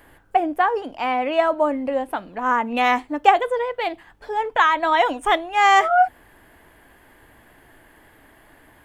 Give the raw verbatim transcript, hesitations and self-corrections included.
เป็นเจ้าหญิงแอเรียลบนเรือสำราญไงแล้วแกก็จะได้เป็นเพื่อนปลาน้อยของฉันไง